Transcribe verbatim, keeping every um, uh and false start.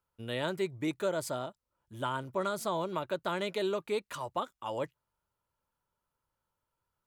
चेन्नयांत एक बेकर आसा, ल्हानपणासावन म्हाका ताणें केल्लो केक खावपाक आवडटा.